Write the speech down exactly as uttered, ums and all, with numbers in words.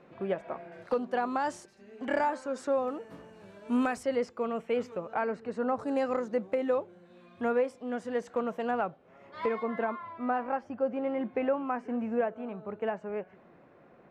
Pues ya está. Contra más rasos son, más se les conoce esto. A los que son ojinegros de pelo, ¿no ves? No se les conoce nada. Pero contra más rásico tienen el pelo, más hendidura tienen, porque las ovejas...